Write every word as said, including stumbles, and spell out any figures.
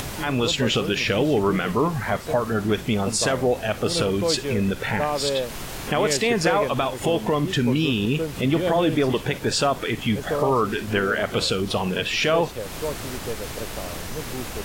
And listeners of the show will remember have partnered with me on several episodes in the past. Now, what stands out about Fulcrum to me, and you'll probably be able to pick this up if you've heard their episodes on this show,